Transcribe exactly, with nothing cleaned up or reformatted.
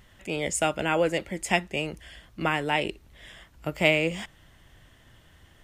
yourself, and I wasn't protecting my light. Okay.